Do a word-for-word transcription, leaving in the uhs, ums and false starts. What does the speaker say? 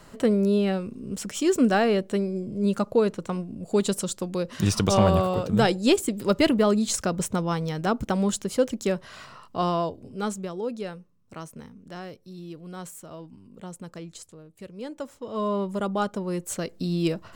Это не сексизм, да, это не какое-то там хочется, чтобы... Есть обоснование э, какое-то, да? Да, есть, во-первых, биологическое обоснование, да, потому что все-таки э, у нас биология разная, да, и у нас э, разное количество ферментов э, вырабатывается, и